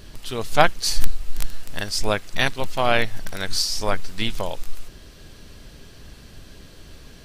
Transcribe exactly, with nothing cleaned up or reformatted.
to Effect and select Amplify and select Default.